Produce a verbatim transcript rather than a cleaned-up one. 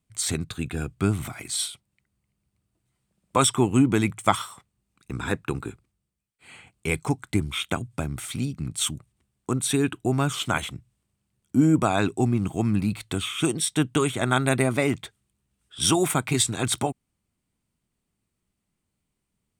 hundertprozentiger Beweis. Bosco Rübe liegt wach, im Halbdunkel. Er guckt dem Staub beim Fliegen zu und zählt Omas Schnarchen. Überall um ihn rum liegt das schönste Durcheinander der Welt. Sofakissen als Burg.